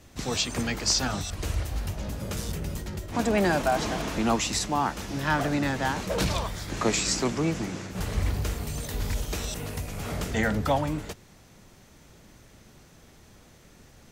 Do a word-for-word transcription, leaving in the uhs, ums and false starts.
before she can make a sound. What do we know about her? We know she's smart. And how do we know that? Because she's still breathing. They are going